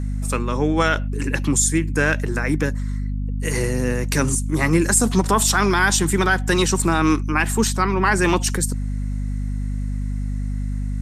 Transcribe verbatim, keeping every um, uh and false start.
فاللي هو الاتموسفير ده اللعيبه آه كان يعني للاسف ما بتعرفش تتعامل معاه، عشان في ملاعب تانية شفنا ما عرفوش يتعاملوا معاه زي ماتش كريستال